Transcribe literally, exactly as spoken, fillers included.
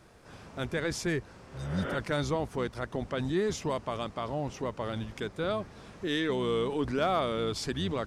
intéressés. À quinze ans, il faut être accompagné, soit par un parent, soit par un éducateur. Et euh, au-delà, euh, c'est libre.